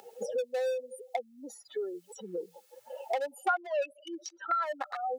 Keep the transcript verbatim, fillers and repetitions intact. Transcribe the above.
This remains a mystery to me. And in some ways, each time I